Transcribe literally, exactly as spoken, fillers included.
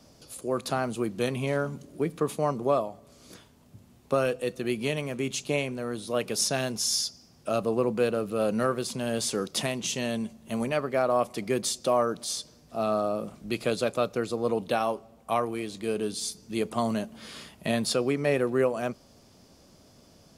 four times we've been here, we've performed well. But at the beginning of each game, there was like a sense of a little bit of uh, nervousness or tension, and we never got off to good starts uh, because I thought there's a little doubt, are we as good as the opponent? And so we made a real emphasis